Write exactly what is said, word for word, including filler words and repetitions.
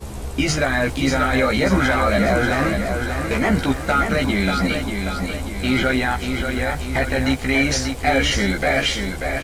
Izrael királya Jeruzsálem ellen, de nem tudták legyőzni. Ézsaiás hetedik rész első vers.